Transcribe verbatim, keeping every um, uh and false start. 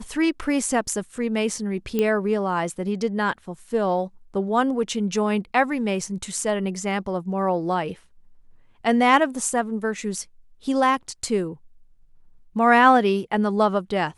Three precepts of Freemasonry Pierre realized that he did not fulfill, the one which enjoined every Mason to set an example of moral life, and that of the seven virtues he lacked two: morality and the love of death.